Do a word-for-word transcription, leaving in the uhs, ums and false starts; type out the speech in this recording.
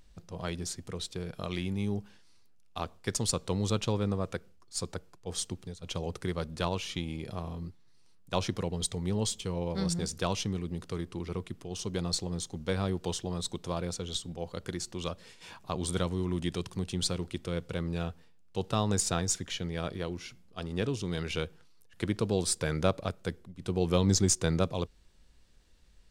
to a ide si proste líniu. A keď som sa tomu začal venovať, tak sa tak postupne začal odkrývať ďalší, um, ďalší problém s tou milosťou a vlastne mm-hmm. s ďalšími ľuďmi, ktorí tu už roky pôsobia na Slovensku, behajú po Slovensku, tvária sa, že sú Boh a Kristus a, a uzdravujú ľudí dotknutím sa ruky. To je pre mňa totálne science fiction. Ja, ja už ani nerozumiem, že keby to bol stand-up, a tak by to bol veľmi zlý stand-up, ale